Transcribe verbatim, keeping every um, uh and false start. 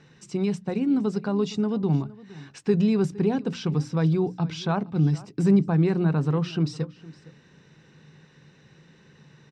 в стене старинного заколоченного дома, стыдливо спрятавшего свою обшарпанность за непомерно разросшимся